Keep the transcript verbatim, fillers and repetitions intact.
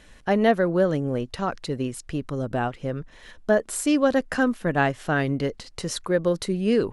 I never willingly talk to these people about him, but see what a comfort I find it to scribble to you.